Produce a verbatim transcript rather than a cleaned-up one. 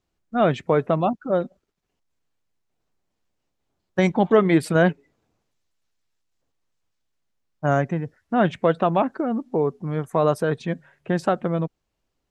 Não, a gente pode estar marcando. Tem compromisso, né? Ah, entendi. Não, a gente pode estar marcando, pô. Tu me falar certinho. Quem sabe também não.